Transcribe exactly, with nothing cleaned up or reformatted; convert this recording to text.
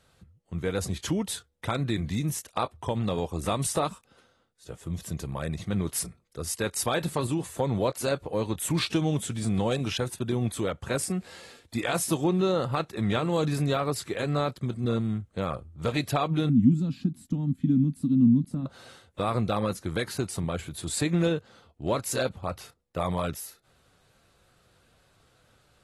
Und wer das nicht tut, kann den Dienst ab kommender Woche Samstag, das ist der fünfzehnte Mai, nicht mehr nutzen. Das ist der zweite Versuch von WhatsApp, eure Zustimmung zu diesen neuen Geschäftsbedingungen zu erpressen. Die erste Runde hat im Januar diesen Jahres geändert mit einem ja, veritablen User-Shitstorm. Viele Nutzerinnen und Nutzer waren damals gewechselt, zum Beispiel zu Signal. WhatsApp hat damals